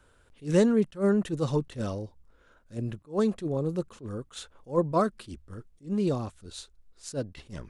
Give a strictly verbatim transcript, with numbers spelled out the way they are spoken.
He then returned to the hotel, and going to one of the clerks or barkeeper in the office, said to him,